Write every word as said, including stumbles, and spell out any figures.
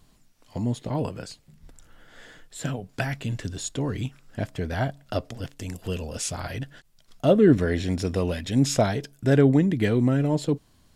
Almost all of us. So back into the story. After that uplifting little aside, other versions of the legend cite that a Wendigo might also